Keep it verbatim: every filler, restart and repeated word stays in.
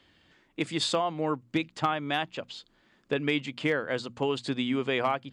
if you saw more big-time matchups that made you care, as opposed to the U of A hockey